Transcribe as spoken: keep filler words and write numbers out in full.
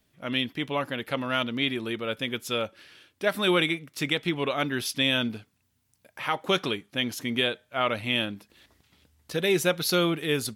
I mean, people aren't going to come around immediately, but I think it's a definitely a way to get, to get people to understand how quickly things can get out of hand. Today's episode is